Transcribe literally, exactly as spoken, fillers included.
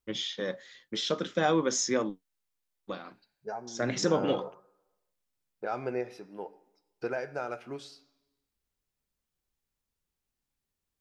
مش مش شاطر فيها قوي، بس يلا يعني. يا بس عم هنحسبها بنقط. آه، يا عم نحسب نقط. تلعبنا على فلوس.